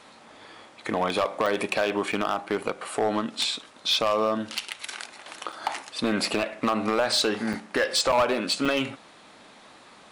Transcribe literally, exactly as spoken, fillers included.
You can always upgrade the cable if you're not happy with the performance. So um, it's an interconnect nonetheless, so you can get started instantly.